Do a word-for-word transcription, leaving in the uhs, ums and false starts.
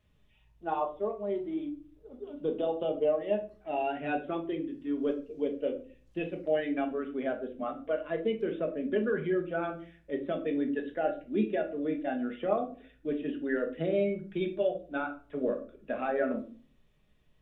Now, certainly the the Delta variant uh, had something to do with, with the disappointing numbers we have this month. But I think there's something bigger here, John. It's something we've discussed week after week on your show, which is we are paying people not to work, to high unemployment.